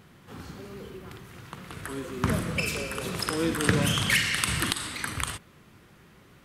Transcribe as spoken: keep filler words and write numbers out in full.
我也觉得，我也觉得。